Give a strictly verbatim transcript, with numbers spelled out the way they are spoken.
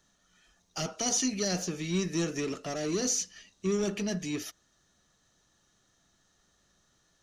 Aṭas i yeɛteb Yidir di leqraya-s iwakken ad d-yefhem.